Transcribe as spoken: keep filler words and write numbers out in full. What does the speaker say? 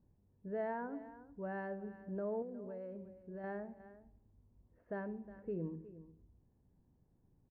There was no way that Sam came.